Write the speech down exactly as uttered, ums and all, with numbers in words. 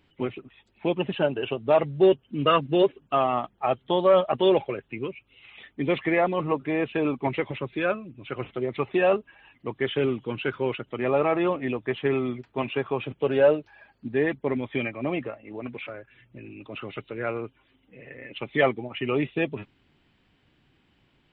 pues fue precisamente eso, dar voz, dar voz a, a, toda, a todos los colectivos. Entonces creamos lo que es el Consejo Social, el Consejo Sectorial Social, lo que es el Consejo Sectorial Agrario y lo que es el Consejo Sectorial de Promoción Económica. Y bueno, pues el Consejo Sectorial eh, Social, como así lo dice, pues